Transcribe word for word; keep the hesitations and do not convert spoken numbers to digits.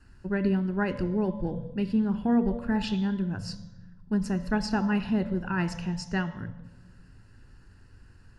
already on the right the whirlpool, making a horrible crashing under us, whence I thrust out my head with eyes cast downward.